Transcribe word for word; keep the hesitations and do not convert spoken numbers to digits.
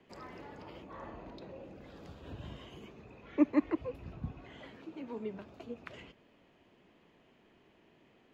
Ini bumi bangkit.